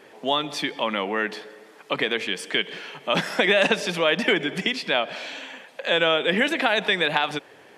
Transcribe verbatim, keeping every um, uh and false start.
One, two, oh no, word. Okay, there she is, good. Uh, like that's just what I do at the beach now. And uh, here's the kind of thing that happens.